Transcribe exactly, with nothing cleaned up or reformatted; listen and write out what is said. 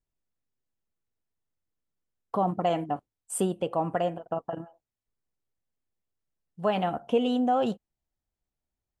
Comprendo. Sí, te comprendo totalmente. Bueno, qué lindo y